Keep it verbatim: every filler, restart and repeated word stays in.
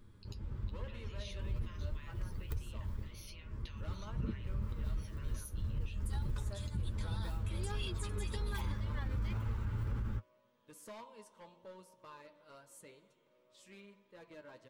The song is composed by a saint, Sri Tyagaraja.